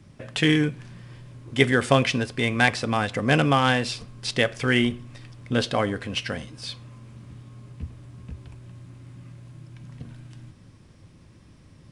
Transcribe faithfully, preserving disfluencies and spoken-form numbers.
two, give your function that's being maximized or minimized. Step three, list all your constraints.